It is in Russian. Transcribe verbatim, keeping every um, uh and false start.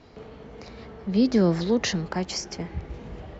видео в лучшем качестве